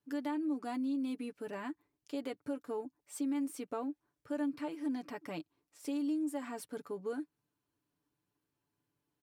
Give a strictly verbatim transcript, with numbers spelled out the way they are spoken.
गोदान मुगानि नेभिफोरा केडेटफोरखौ सीमेनशिपआव फोरोंथाय होनो थाखाय सेइलिं जाहाजफोरखौबो